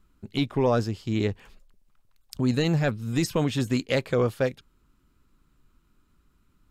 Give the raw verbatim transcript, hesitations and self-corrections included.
equalizer here. We then have this one, which is the echo effect.